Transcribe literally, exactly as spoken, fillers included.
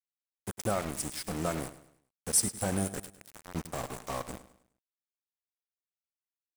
beklagen sich schon lange, dass sie keine Rechte und Habe haben.